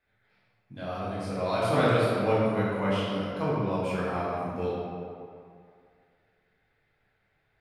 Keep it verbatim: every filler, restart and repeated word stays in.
No, I don't think so at all. I just wanna ask one quick question that a couple people I'm sure have from both